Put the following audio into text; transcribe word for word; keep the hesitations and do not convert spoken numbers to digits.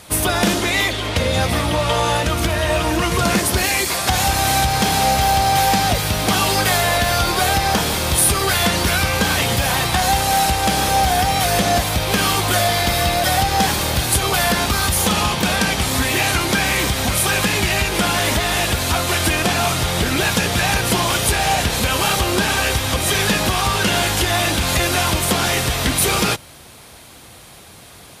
Find me, everyone of it reminds me. I won't ever surrender like that. I know better to ever fall back. The enemy was living in my head. I ripped it out and left it there for dead. Now I'm alive, I'm feeling born again, and I will fight until the